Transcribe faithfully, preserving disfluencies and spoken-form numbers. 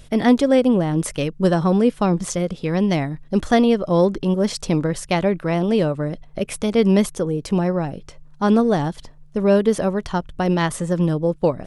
An undulating landscape with a homely farmstead here and there, and plenty of old English timber scattered grandly over it, extended mistily to my right. On the left, the road is overtopped by masses of noble forest.